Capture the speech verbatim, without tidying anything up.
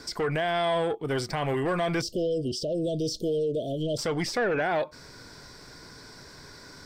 Discord now. There's a time when we weren't on Discord. We started on Discord. Um, you know, so we started out